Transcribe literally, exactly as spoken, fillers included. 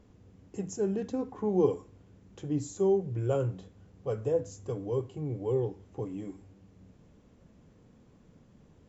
It's a little cruel to be so blunt, but that's the working world for you.